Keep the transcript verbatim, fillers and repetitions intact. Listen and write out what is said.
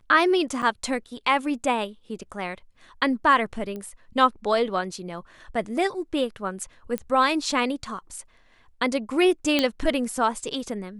I mean to have turkey every day, he declared. And batter puddings, not boiled ones, you know, but little baked ones with brown shiny tops, and a great deal of pudding sauce to eat in them.